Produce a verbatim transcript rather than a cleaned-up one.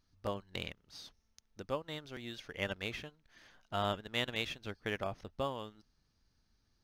bone names. The bone names are used for animation, um, and the animations are created off the bones